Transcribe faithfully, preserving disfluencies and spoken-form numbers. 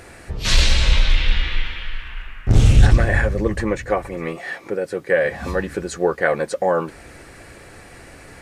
I might have a little too much coffee in me, but that's okay. I'm ready for this workout and it's armed.